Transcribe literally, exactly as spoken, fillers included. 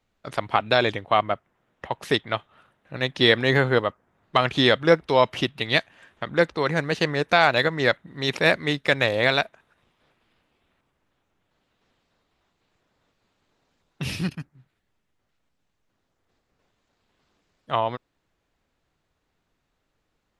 สัมผัสได้เลยถึงความแบบท็อกซิกเนาะทั้งในเกมนี่ก็คือแบบบางทีแบบเลือกตัวผิดอย่างเงี้ยแบบเลือกตัวที่มันไม่ใช่เมตาเนี่ยก็มีแบบมีแซะมีกระแหนกันละอ๋อ